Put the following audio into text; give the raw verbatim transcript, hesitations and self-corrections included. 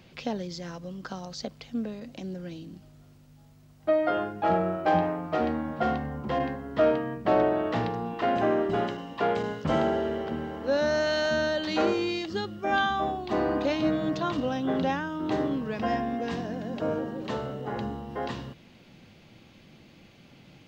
Kelly's album called September in the Rain. The leaves of brown came tumbling down, remember.